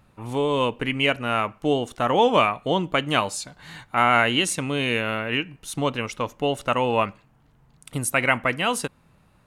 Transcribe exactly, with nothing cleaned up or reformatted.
в примерно пол второго он поднялся. А если мы смотрим, что в пол второго Инстаграм поднялся,